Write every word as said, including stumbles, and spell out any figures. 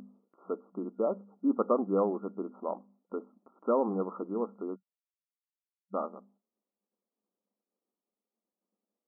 писать четыре-пять, и потом делал уже перед сном. То есть в целом мне выходило, что я... Да, да.